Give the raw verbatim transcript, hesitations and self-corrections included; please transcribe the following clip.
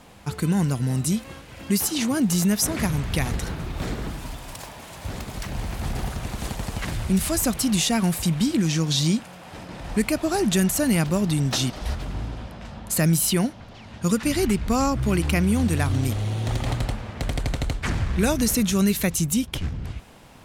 Embarquement en Normandie, le six juin dix-neuf cent quarante-quatre. Une fois sorti du char amphibie le jour J, le caporal Johnson est à bord d'une Jeep. Sa mission ? Repérer des ports pour les camions de l'armée. Lors de cette journée fatidique,